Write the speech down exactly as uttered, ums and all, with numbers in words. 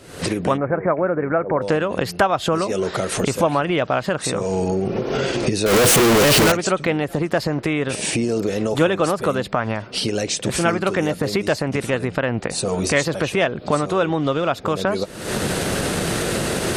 Cuando Sergio Agüero dribló al portero, estaba solo y fue amarilla para Sergio. Es un árbitro que necesita sentir. Yo le conozco de España. Es un árbitro que necesita sentir que es diferente, que es especial. Cuando todo el mundo ve las cosas,